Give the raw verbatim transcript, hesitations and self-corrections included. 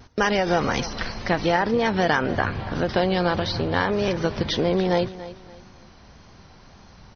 Maria Zamańska. Kawiarnia Weranda. Wypełniona roślinami egzotycznymi.